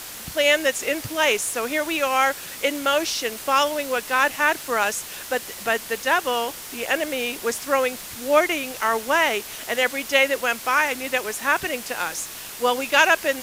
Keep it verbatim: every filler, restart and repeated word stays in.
plan that's in place. So here we are in motion, following what God had for us, but but the devil, the enemy, was throwing thwarting our way, and every day that went by, I knew that was happening to us. Well, we got up in,